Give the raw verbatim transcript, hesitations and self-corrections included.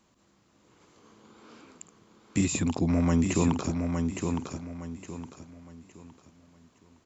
песенку мамонтенка мамонтенка мамонтенка мамонтенка